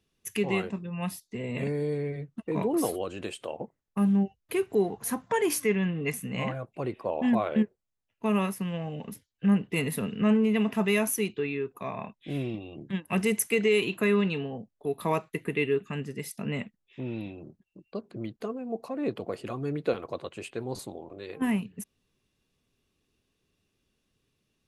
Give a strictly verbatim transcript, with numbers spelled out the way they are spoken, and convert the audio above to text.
つけではい。食べまして、えー、え、なんか、どんなお味でした？あの、結構さっぱりしてるんですああー、ね。やっぱりか。うんうん。だはい。から、その、なんて言うんでしょう。何にでも食べやすいというか、うん。うん、味付けでいかようにもこう変わってくれる感じでしたね。うん。だって見た目もカレーとかヒラメみたいな形してますもんね。はい。